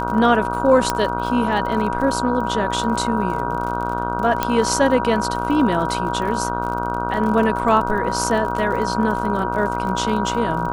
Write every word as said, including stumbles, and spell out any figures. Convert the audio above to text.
Not, of course, that he had any personal objection to you, but he is set against female teachers, and when a cropper is set, there is nothing on earth can change him.